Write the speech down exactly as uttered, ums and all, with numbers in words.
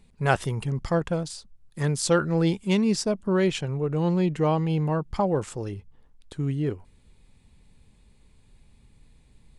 Nothing can part us, and certainly any separation would only draw me more powerfully to you.